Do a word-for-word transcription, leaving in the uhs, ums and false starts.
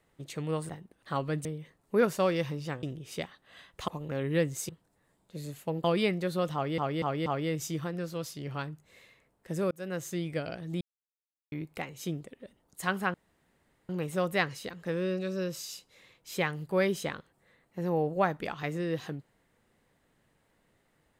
你全部都是烂的。好，本集我有时候也很想应一下讨狂的任性，就是疯讨厌就说讨厌，讨厌讨厌讨厌，喜欢就说喜欢。可是我真的是一个利于感性的人，常常每次都这样想，可是就是想归想，但是我外表还是很